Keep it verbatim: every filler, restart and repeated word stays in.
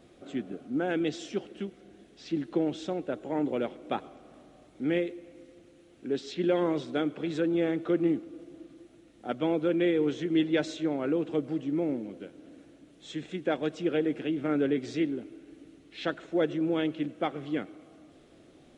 Mais, mais surtout s'ils consentent à prendre leur pas. Mais le silence d'un prisonnier inconnu, abandonné aux humiliations à l'autre bout du monde, suffit à retirer l'écrivain de l'exil chaque fois du moins qu'il parvient